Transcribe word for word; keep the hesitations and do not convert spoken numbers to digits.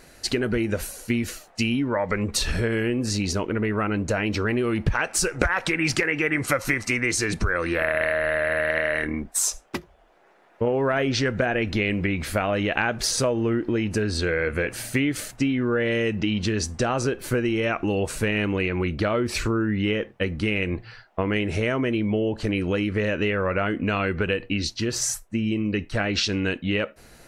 It's going to be the fifty. Robin turns. He's not going to be running danger anyway. He pats it back and he's going to get him for fifty. This is brilliant. Or raise your bat again, big fella. You absolutely deserve it. fifty red. He just does it for the Outlaw family. And we go through yet again. I mean, how many more can he leave out there? I don't know. But it is just the indication that, yep,